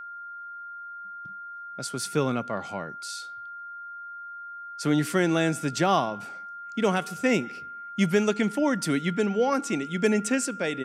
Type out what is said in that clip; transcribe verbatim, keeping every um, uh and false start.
That's what's filling up our hearts. So when your friend lands the job, you don't have to think. You've been looking forward to it. You've been wanting it. You've been anticipating